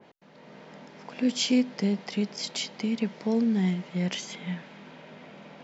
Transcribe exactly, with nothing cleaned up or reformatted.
включи т тридцать четыре полная версия